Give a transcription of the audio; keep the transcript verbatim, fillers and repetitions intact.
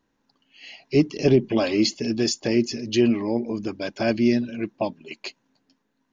It replaced the States General of the Batavian Republic.